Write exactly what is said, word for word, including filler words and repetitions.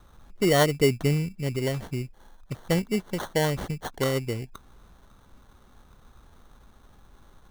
Claro de Jun adalah si bastante serta serta